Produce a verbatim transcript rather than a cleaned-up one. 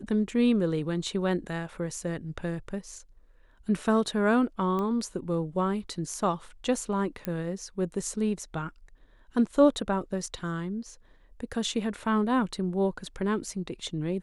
at them dreamily when she went there for a certain purpose, and felt her own arms that were white and soft just like hers with the sleeves back, and thought about those times, because she had found out in Walker's Pronouncing Dictionary